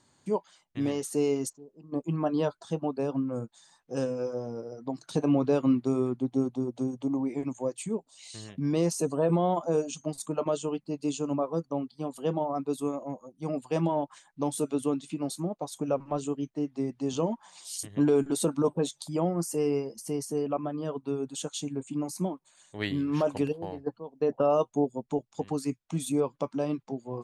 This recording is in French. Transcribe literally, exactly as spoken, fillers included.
sûr, Mhm. mais c'est c'est une, une manière très moderne, euh, donc très moderne de, de, de, de, de- de louer une voiture. Mhm. Mais c'est vraiment, euh, je pense que la majorité des jeunes au Maroc, donc, ils ont vraiment un besoin, ils ont vraiment dans ce besoin de financement parce que la majorité des, des gens, Mhm. le, le seul blocage qu'ils ont, c'est, c'est, c'est la manière de, de chercher le financement. Oui, je Malgré comprends. les efforts d'État pour, pour Mhm. proposer plusieurs pipelines pour,